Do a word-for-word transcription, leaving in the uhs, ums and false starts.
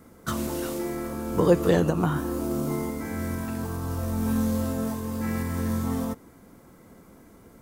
בורא פרי אדמה.